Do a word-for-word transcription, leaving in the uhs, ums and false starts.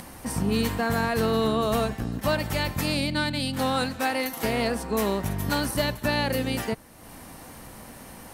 Necesita valor, porque aquí no hay ningún parentesco, no se permite.